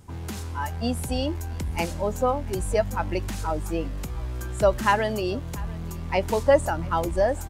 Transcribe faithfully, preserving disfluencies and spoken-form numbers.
uh, E C, and also resale public housing. So currently, I focus on houses